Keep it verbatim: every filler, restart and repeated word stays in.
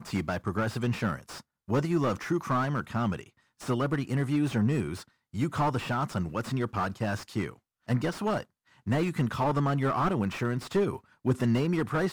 To you by Progressive Insurance. Whether you love true crime or comedy, celebrity interviews or news, you call the shots on what's in your podcast queue. And guess what? Now you can call them on your auto insurance too with the Name Your Price